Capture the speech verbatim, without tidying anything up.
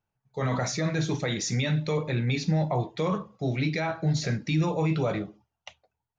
Con ocasión de su fallecimiento el mismo autor publica un sentido obituario.